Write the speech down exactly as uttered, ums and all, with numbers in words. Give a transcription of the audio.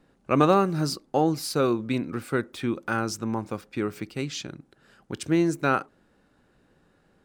Ramadan has also been referred to as the month of purification, which means that